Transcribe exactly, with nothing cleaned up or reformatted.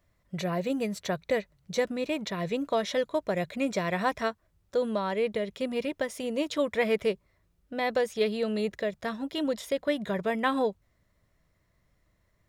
Driving instructor जब मेरे driving कौशल को परखने जा रहा था तो मारे डर के मेरे पसीने छूट रहे थे। मैं बस यही उम्मीद करता हूँ कि मुझसे कोई गड़बड़ न हो।